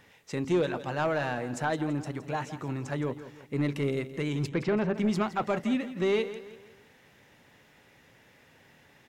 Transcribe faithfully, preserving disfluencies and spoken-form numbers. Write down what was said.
sentido de la palabra ensayo, un ensayo clásico, un ensayo en el que te inspeccionas a ti misma a partir de